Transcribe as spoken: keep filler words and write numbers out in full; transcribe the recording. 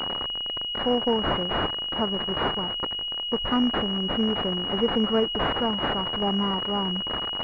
Four horses, covered with sweat, were panting and heaving as if in great distress after their mad run.